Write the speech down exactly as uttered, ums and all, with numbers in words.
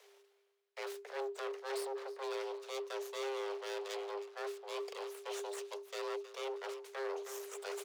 Aufgrund der großen Popularität der Serie war dann noch Hoffnung inzwischen spezielle Game of Thrones, das